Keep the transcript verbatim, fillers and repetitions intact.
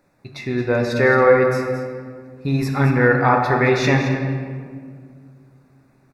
to the steroids. He's under observation.